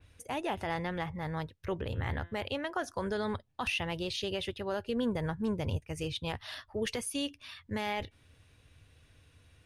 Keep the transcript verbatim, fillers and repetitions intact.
Egyáltalán nem lehetne nagy problémának, mert én meg azt gondolom, az sem egészséges, hogyha valaki minden nap, minden étkezésnél húst eszik, mert